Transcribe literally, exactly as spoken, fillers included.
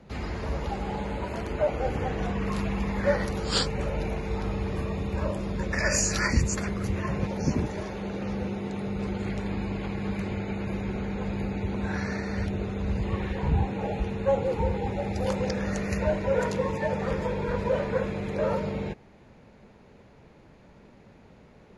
Красавец такой.